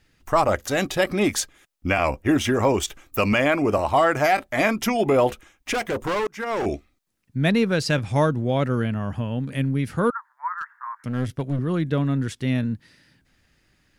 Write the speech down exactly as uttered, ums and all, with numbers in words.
products, and techniques. Now, here's your host, the man with a hard hat and tool belt, Check-A-Pro Joe. Many of us have hard water in our home, and we've heard of water softeners, but we really don't understand